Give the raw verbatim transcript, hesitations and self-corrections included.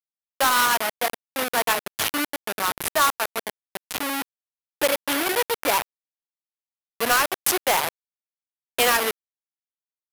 God, and then it seems like I was choosing the wrong stuff, I wasn't choosing. But at the end of the day, when I went to bed, and I was